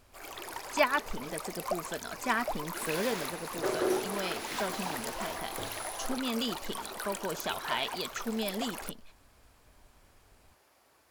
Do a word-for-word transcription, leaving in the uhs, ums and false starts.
家庭的这个部分哦，家庭责任的这个部分，因为赵天麟的太太出面力挺，包括小孩也出面力挺。